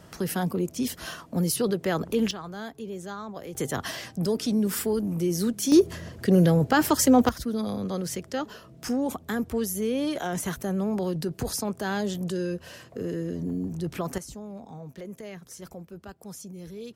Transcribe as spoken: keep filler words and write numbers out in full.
Pour y faire un collectif, on est sûr de perdre et le jardin et les arbres, et cetera. Donc il nous faut des outils que nous n'avons pas forcément partout dans, dans nos secteurs pour imposer un certain nombre de pourcentages de, euh, de plantations en pleine terre. C'est-à-dire qu'on ne peut pas considérer